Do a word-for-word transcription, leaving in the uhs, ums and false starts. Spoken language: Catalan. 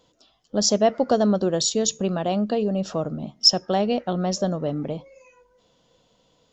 La seva època de maduració és primerenca i uniforme, s'aplega el mes de novembre.